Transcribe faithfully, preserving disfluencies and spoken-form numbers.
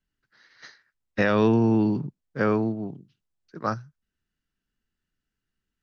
É o. É o. Sei lá.